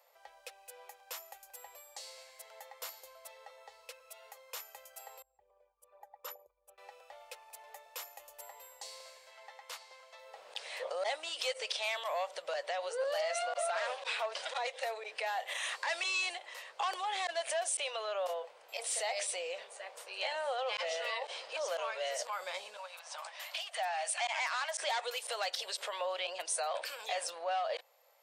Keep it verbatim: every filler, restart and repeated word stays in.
Let me get the camera off the butt. That was the last little sound bite that we got. I mean, on one hand, that does seem a little it's sexy. It's sexy. Yeah, a little natural. bit. He's a little smart. bit. He's a smart man. He knew what he was doing. He does. And, and honestly, I really feel like he was promoting himself yeah. as well.